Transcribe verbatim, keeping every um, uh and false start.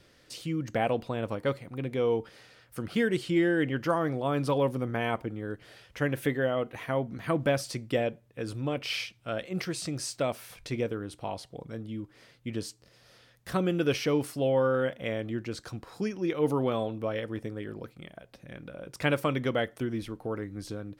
huge battle plan of like, okay, I'm going to go from here to here, and you're drawing lines all over the map, and you're trying to figure out how how best to get as much uh, interesting stuff together as possible. And then you you just come into the show floor, and you're just completely overwhelmed by everything that you're looking at. And uh, it's kind of fun to go back through these recordings and